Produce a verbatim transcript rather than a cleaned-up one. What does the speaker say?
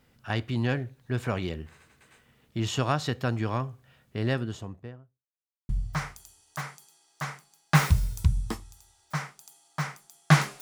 à Épineuil-le-Fleuriel. Il sera, sept ans durant, l'élève de son père.